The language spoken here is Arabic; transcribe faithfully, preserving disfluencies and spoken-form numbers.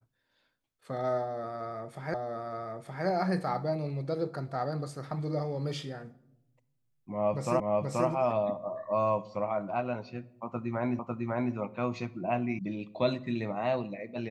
ف فحقيقة فحقيقة اهلي تعبان والمدرب كان تعبان، بس الحمد لله هو مشي يعني. ما بس بصراحة ما بس بصراحة اه بصراحة الأهلي، أنا شايف الفترة دي، مع إني الفترة دي مع إني زملكاوي، شايف الأهلي بالكواليتي اللي معاه واللعيبة اللي